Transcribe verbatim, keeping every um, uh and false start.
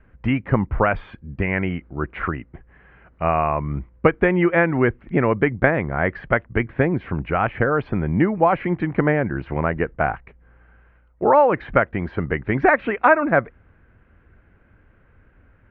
decompress, Danny, retreat. Um, but then you end with, you know, a big bang. I expect big things from Josh Harris and the new Washington Commanders when I get back. We're all expecting some big things. Actually, I don't have